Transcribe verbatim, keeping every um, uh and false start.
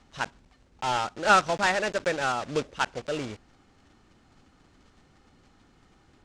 ผัดอ่าขออภัยฮะน่าจะเป็นอ่าหมึกผัดผงกะหรี่